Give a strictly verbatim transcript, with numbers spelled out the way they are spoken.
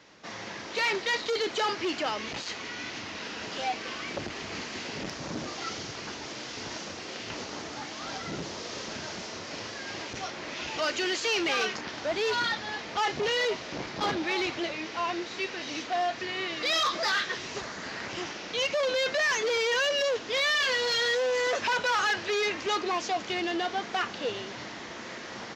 James, let's do the jumpy jumps. Yeah. Oh, do you want to see me? Ready? I'm blue. I'm really blue. I'm super duper blue. Not that. You call me a black Liam? Yeah. How about I vlog myself doing another backy?